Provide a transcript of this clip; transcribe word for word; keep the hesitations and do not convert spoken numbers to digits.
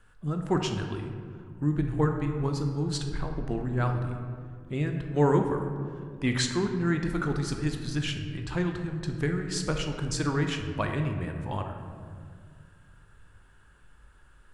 Unfortunately, Reuben Hornby was a most palpable reality, and, moreover, the extraordinary difficulties of his position entitled him to very special consideration by any man of honor.